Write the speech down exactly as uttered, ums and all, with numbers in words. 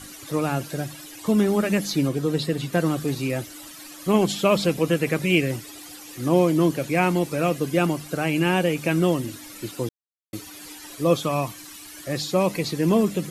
Tra l'altra, come un ragazzino che dovesse recitare una poesia. Non so se potete capire. Noi non capiamo, però dobbiamo trainare i cannoni, rispose. Lo so, e so che siete molto più